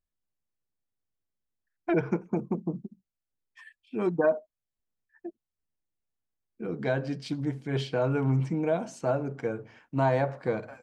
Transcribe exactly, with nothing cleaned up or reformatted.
Jogar, jogar de time fechado é muito engraçado, cara. Na época,